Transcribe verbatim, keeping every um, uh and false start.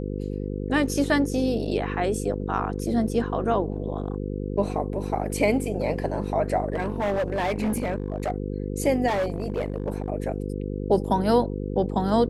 那计算机也还行吧，计算机好找工作呢。不好不好，前几年可能好找，然后我们来之前好找，现在一点都不好找。我朋友我朋友